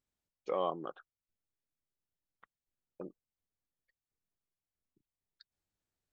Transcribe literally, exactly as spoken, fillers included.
اه عامة.